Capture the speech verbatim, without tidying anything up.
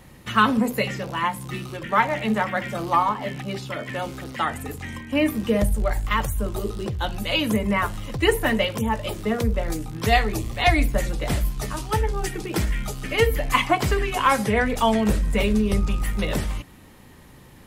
Conversation last week with writer and director Law and his short film Catharsis. His guests were absolutely amazing. Now, this Sunday we have a very, very, very, very special guest. I wonder who it could be. It's actually our very own Damian B. Smith.